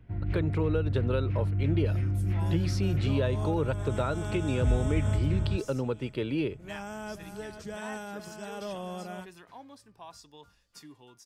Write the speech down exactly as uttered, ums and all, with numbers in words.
controller general of India D C जी आई को रक्तदान के नियमों में ढील की अनुमति के लिए